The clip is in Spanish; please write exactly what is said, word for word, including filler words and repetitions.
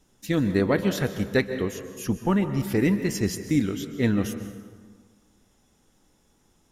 La acción de varios arquitectos supone diferentes estilos en los